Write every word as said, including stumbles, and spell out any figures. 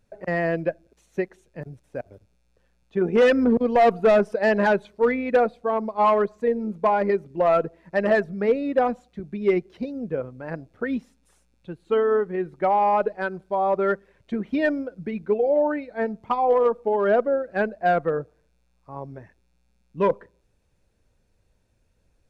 and six and seven. To him who loves us and has freed us from our sins by his blood, and has made us to be a kingdom and priests to serve his God and Father, to him be glory and power forever and ever. Amen. Look,